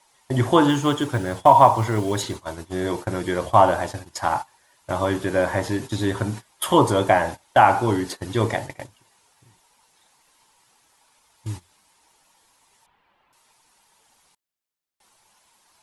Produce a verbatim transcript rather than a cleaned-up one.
你或者是说，就可能画画不是我喜欢的，就是我可能觉得画的还是很差，然后就觉得还是就是很挫折感大过于成就感的感觉。嗯